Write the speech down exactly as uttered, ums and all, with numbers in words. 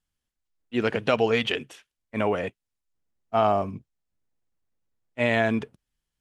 be like a double agent in a way. Um, and